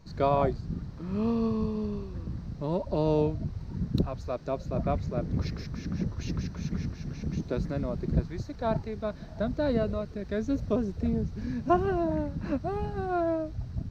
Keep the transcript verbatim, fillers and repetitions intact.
Skies. Uh-oh. Apslēpt, apslēpt, apslēpt. Tas nenotika, tas viss ir kārtībā. Tam tā jānotiek, es esmu pozitīvs.